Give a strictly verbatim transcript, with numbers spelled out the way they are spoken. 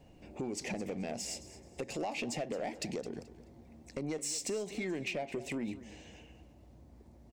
who was kind of a mess. The Colossians had their act together. And yet still here in chapter three,